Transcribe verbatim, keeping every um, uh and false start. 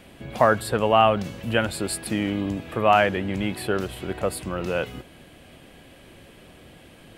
parts have allowed Genesis to provide a unique service for the customer that